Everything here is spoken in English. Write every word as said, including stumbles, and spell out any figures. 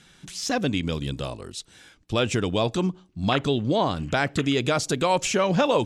seventy million dollars. Pleasure to welcome Michael Whan back to the Augusta Golf Show. Hello,